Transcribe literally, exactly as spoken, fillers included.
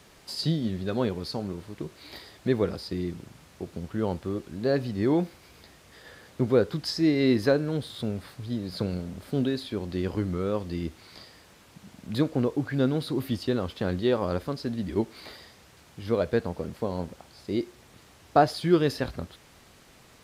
Si, évidemment, il ressemble aux photos. Mais voilà, c'est pour conclure un peu la vidéo. Donc voilà, toutes ces annonces sont, sont fondées sur des rumeurs, des... Disons qu'on n'a aucune annonce officielle, hein, je tiens à le dire à la fin de cette vidéo. Je répète encore une fois, hein, c'est pas sûr et certain.